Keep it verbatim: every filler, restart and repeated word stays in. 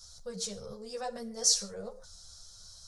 Would you leave him in this room?